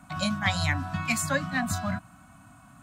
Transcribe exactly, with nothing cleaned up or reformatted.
en Miami. Estoy transformando